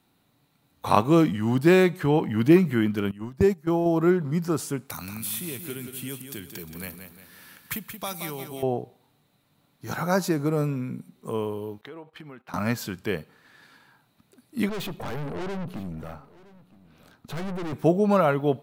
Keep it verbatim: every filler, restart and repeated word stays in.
과거 유대교, 유대인 교인들은 유대교를 믿었을 당시의 그런 기억들 때문에 핍박이 오고 여러 가지의 그런 어, 괴롭힘을 당했을 때 이것이 과연 옳은 길인가? 자기들이 복음을 알고